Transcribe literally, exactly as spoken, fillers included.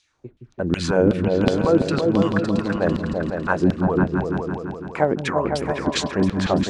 and reserve most as marked and as it were, characterized by extreme touch.